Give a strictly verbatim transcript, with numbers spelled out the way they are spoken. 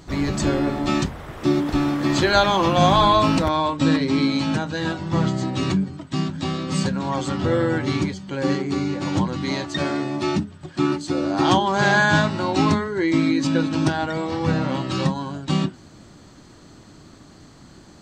Be a turtle. Sit out on a log all day, nothing much to do. Sit and watch the birdies play. I wanna be a turtle, so I won't have no worries, 'cause no matter where I'm